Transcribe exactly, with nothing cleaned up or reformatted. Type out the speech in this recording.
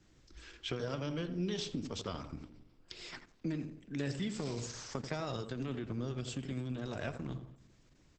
Så jeg har været med næsten fra starten. Men lad os lige få forklaret dem, der lytter med, hvad cykling uden alder er for noget.